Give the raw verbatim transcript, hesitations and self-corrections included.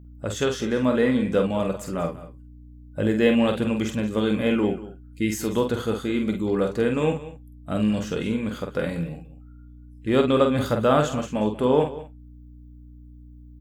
אשר שילם עליהם עם דמו על הצלב. על ידי אמונתנו בשני דברים אלו, כיסודות הכרחיים בגאולתנו, אנו נושעים מחטאינו. להיות נולד מחדש משמעותו